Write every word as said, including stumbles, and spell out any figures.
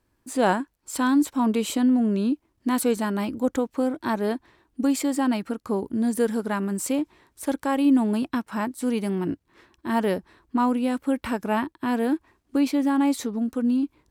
जा chance foundation मुंनि नासयजानाय गथ'फोर आरो बैसो जानायफोरखौ नोजोर होग्रा मोनसे सोरखारि नङै आफाद जुरिदोंमोन आरो मावरियाफोर थाग्रा आरो बैसो जानाय सुबुंफोरनि